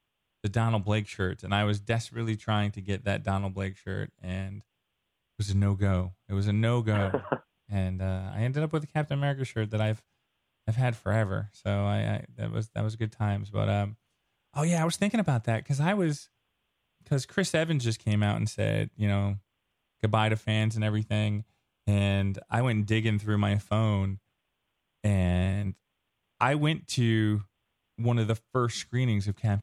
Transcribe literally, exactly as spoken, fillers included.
the Donald Blake shirts, and I was desperately trying to get that Donald Blake shirt, and it was a no-go. It was a no-go, and uh, I ended up with a Captain America shirt that I've I've had forever. So I, I that was that was good times. But um, oh yeah, I was thinking about that because I was because Chris Evans just came out and said, you know, goodbye to fans and everything, and I went digging through my phone, and I went to one of the first screenings of Captain